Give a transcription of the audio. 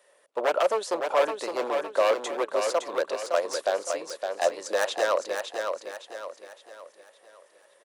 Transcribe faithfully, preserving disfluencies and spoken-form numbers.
But what others imparted to him in regard to it was supplemented by his fancies and his nationality.